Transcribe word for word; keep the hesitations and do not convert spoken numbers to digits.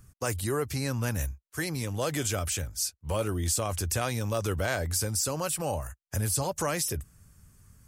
Like European linen, premium luggage options, buttery soft Italian leather bags, and so much more. And it's all priced at